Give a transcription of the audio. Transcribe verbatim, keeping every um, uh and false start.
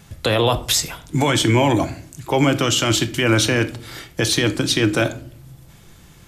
lapsia? Voisimme olla. Kometoissa on sitten vielä se, että, että sieltä, sieltä